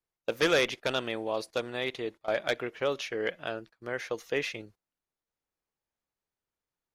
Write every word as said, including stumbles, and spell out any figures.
The village economy was dominated by agriculture and commercial fishing.